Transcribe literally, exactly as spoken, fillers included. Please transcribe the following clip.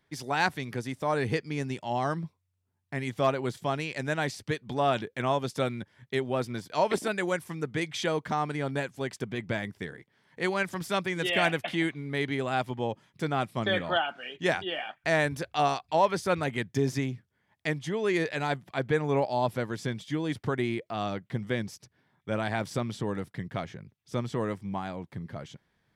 He's laughing because he thought it hit me in the arm, and he thought it was funny. And then I spit blood, and all of a sudden it wasn't as. All of a sudden it went from the Big Show comedy on Netflix to Big Bang Theory. It went from something that's yeah. kind of cute and maybe laughable to not funny at all. Crappy. Yeah, yeah. And uh, all of a sudden I get dizzy, and Julie and I've I've been a little off ever since. Julie's pretty uh, convinced that I have some sort of concussion, some sort of mild concussion.